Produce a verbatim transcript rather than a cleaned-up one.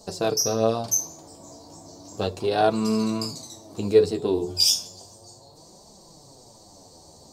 geser ke bagian pinggir situ.